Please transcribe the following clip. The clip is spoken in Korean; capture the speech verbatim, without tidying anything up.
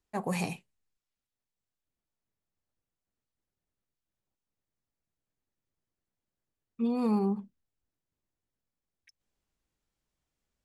라고 해. 음,